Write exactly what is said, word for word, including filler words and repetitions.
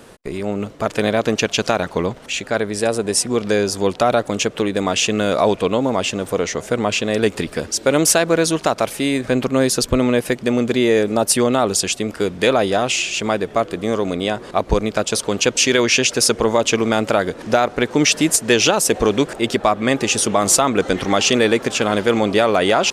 E un parteneriat în cercetare acolo și care vizează, desigur, dezvoltarea conceptului de mașină autonomă, mașină fără șofer, mașină electrică. Sperăm să aibă rezultat. Ar fi pentru noi, să spunem, un efect de mândrie națională, să știm că de la Iași și mai departe din România a pornit acest concept și reușește să provoace lumea întreagă. Dar, precum știți, deja se produc echipamente și subansamble pentru mașinile electrice la nivel mondial la Iași.